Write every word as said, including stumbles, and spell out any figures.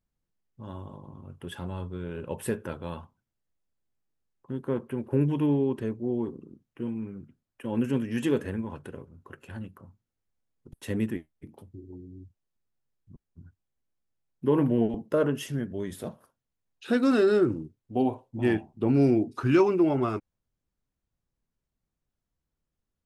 어, 또 자막을 없앴다가 그러니까 좀 공부도 되고 좀, 좀 어느 정도 유지가 되는 것 같더라고요. 그렇게 하니까 재미도 있고. 음, 너는 뭐 다른 취미 뭐 있어? 최근에는 뭐 이게 어, 너무 근력 운동화만